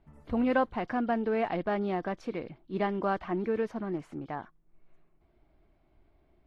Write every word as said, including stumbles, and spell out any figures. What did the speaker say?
동유럽 발칸반도의 알바니아가 칠 일 이란과 단교를 선언했습니다.